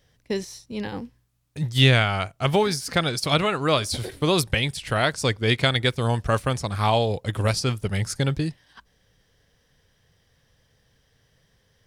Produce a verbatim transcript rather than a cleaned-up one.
because, you know. Yeah, I've always kind of, so I didn't realize for those banked tracks, like they kind of get their own preference on how aggressive the bank's going to be.